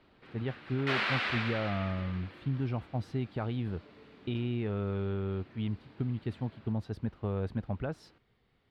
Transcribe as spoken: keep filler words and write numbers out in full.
C'est-à-dire que quand il y a un film de genre français qui arrive et euh, qu'il y a une petite communication qui commence à se mettre, à se mettre en place,